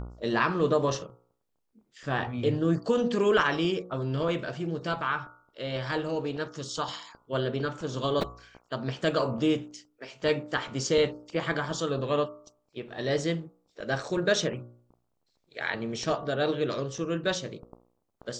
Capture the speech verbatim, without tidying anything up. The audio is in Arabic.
اللي عامله ده بشر، فانه يكنترول عليه او ان هو يبقى فيه متابعه، هل هو بينفذ صح ولا بينفذ غلط، طب محتاج ابديت، محتاج تحديثات، في حاجه حصلت غلط، يبقى لازم تدخل بشري. يعني مش هقدر الغي العنصر البشري. بس